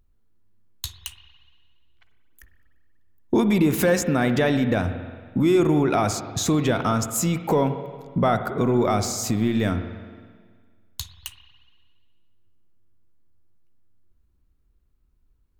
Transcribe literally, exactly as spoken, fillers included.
Who be the first Naija leader wey rule as soldier and still come back rule as civilian?